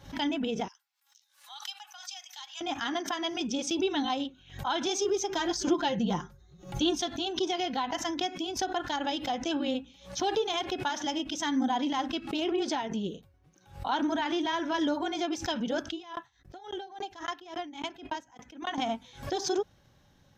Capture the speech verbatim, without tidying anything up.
करने भेजा। मौके पर पहुंचे अधिकारियों ने आनन फानन में जेसीबी मंगाई और जेसीबी से कार्य शुरू कर दिया। तीन सौ तीन की जगह गाटा संख्या तीन सौ पर कार्रवाई करते हुए छोटी नहर के पास लगे किसान मुरारी लाल के पेड़ भी उजाड़ दिए। और मुरारी लाल व लोगों ने जब इसका विरोध किया तो उन लोगों ने कहा कि अगर नहर के पास अतिक्रमण है तो शुरू